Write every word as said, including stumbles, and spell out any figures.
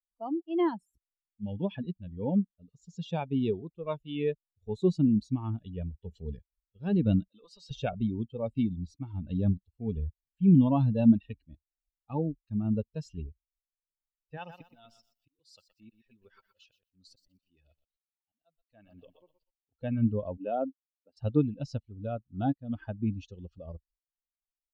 كم إيناس. موضوع حلقتنا اليوم القصص الشعبية والتراثية، خصوصا اللي بنسمعها أيام الطفولة. غالبا القصص الشعبية والتراثية اللي بنسمعها من أيام الطفولة في من وراها دائما حكمة أو كمان للتسلية. تعرف إيناس في قصة كتير حلوة حبشة مستمعين فيها. أب كان عنده أرض وكان عنده أولاد، بس هدول للأسف الأولاد ما كانوا حابين يشتغلوا في الأرض،